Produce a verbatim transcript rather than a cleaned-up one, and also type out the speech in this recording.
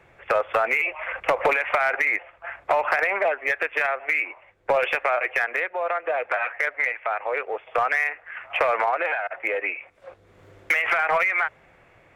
ساسانی تا پل فردیس. آخرین وضعیت جوی: بارش پراکنده باران در برخی از محورهای استان چهارمحال بختیاری. محورهای